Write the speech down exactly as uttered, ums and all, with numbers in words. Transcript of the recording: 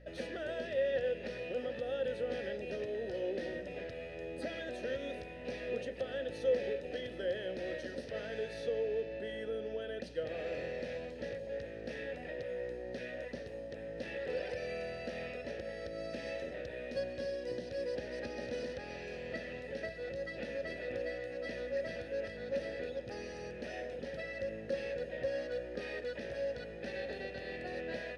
Touch my head when my blood is running cold. Tell me the truth, would you find it so appealing? Would you find it so appealing when it's gone?